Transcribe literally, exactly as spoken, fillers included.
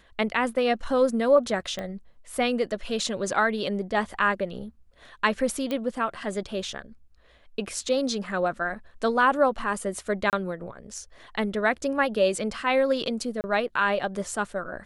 and as they opposed no objection, saying that the patient was already in the death agony, I proceeded without hesitation, exchanging, however, the lateral passes for downward ones, and directing my gaze entirely into the right eye of the sufferer.